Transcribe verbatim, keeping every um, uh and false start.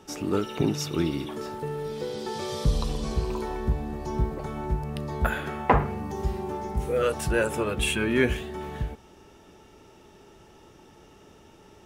It's looking sweet. Well, today I thought I'd show you